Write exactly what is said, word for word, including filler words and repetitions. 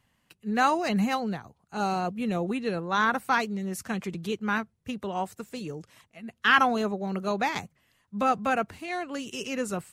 No and hell no. Uh, you know, we did a lot of fighting in this country to get my people off the field, and I don't ever want to go back. But but apparently it is a